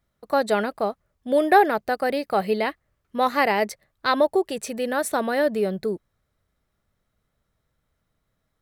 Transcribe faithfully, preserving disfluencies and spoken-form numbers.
ଜଣକ ମୁଣ୍ଡ ନତ କରି କହିଲା, ମହାରାଜ୍, ଆମକୁ କିଛି ଦିନ ସମୟ ଦିଅନ୍ତୁ ।